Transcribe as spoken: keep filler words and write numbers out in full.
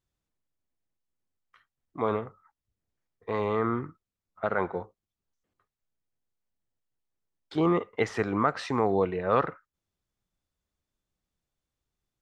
Bueno, em, arrancó. ¿Quién es el máximo goleador